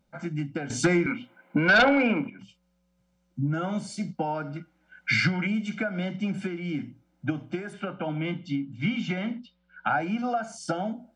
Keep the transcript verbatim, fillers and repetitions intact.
de terceiros não índios não se pode juridicamente inferir do texto atualmente vigente a ilação